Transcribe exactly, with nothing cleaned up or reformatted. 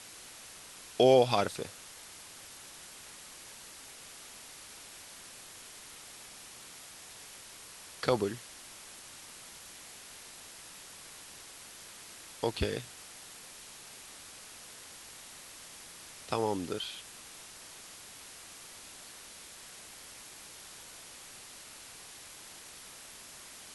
O harfi. Kabul. Okey. Tamamdır.